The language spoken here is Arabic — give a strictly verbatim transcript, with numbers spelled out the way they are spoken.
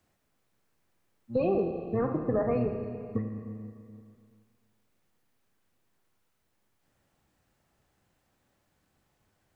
ليه؟ هي ممكن تبقى هي.